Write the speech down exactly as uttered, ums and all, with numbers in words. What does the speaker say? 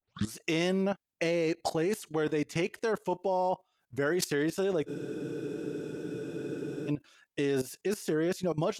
in a place where they take their football very seriously, like is is serious, you know, much